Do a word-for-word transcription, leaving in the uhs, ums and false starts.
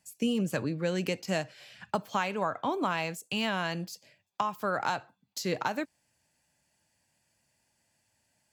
themes that we really get to apply to our own lives and offer up to other